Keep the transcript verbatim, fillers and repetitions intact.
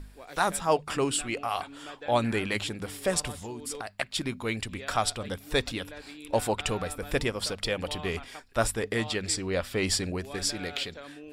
That's how close we are on the election. The first votes are actually going to be cast on the thirtieth of October. It's the thirtieth of September today. That's the urgency we are facing with this election.